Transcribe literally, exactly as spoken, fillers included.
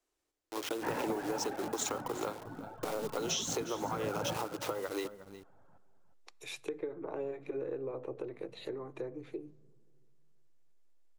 وفيلم حلو مناسب للأسرة كلها، ملوش سن معين عشان حد يتفرج عليه. تفتكر معايا كده ايه اللقطات اللي كانت حلوة تاني فيه؟